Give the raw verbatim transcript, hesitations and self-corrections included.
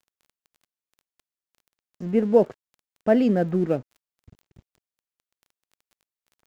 Sberbox, Полина дура.